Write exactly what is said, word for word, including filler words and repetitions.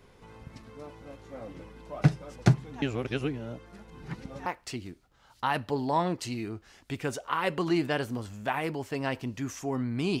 Back to you. I belong to you because I believe that is the most valuable thing I can do for me.